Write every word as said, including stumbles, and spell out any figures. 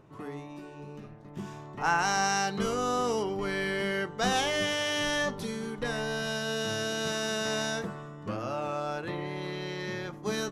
I know we're bound to die, but if we'll